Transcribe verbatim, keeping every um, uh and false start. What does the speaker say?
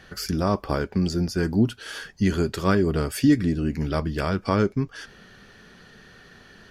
Maxillarpalpen sind sehr gut, ihre drei- oder viergliedrigen Labialpalpen